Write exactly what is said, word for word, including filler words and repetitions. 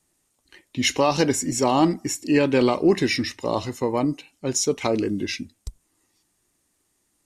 Die Sprache des Isan ist eher der laotischen Sprache verwandt als der thailändischen.